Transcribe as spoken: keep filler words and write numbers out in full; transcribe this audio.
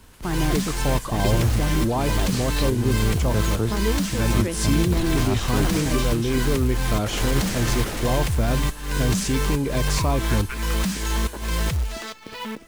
Financial Cow, white bottle with chocolate, and it seemed to be hunting in a leisurely fashion as if well fed and seeking excitement.